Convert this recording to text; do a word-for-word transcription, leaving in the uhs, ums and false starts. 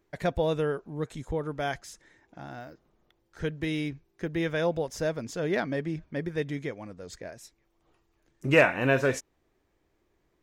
a couple other rookie quarterbacks uh, could be could be available at seven. So yeah, maybe maybe they do get one of those guys. Yeah, and as I